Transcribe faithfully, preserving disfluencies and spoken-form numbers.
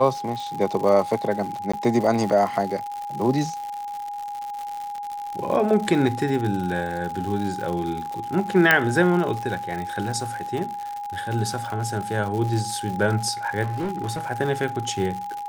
خلاص ماشي، دي هتبقى فكرة جامدة. نبتدي بأنهي بقى حاجة؟ الهوديز. واه ممكن نبتدي بال بالهوديز او الكوت. ممكن نعمل زي ما انا قلت لك، يعني نخليها صفحتين. نخلي صفحة مثلا فيها هوديز سويت بانتس الحاجات دي، وصفحة تانية فيها كوتشيات.